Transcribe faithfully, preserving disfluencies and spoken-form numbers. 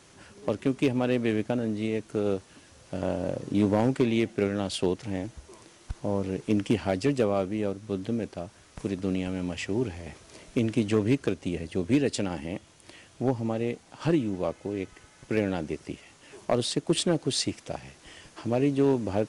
और क्योंकि हमारे विवेकानंद जी एक युवाओं के लिए प्रेरणा स्रोत हैं और इनकी हाजिर जवाबी और बुद्धिमत्ता पूरी दुनिया में मशहूर है। इनकी जो भी कृति है, जो भी रचना है, वो हमारे हर युवा को एक प्रेरणा देती है और उससे कुछ ना कुछ सीखता है। हमारी जो भारत